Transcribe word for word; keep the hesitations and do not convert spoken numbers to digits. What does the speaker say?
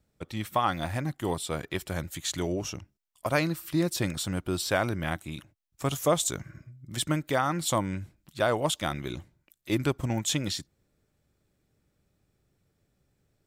og de erfaringer, han har gjort sig, efter han fik sklerose. Og der er egentlig flere ting, som jeg blev særligt mærke i. For det første, hvis man gerne, som jeg jo også gerne vil, ændre på nogle ting i sit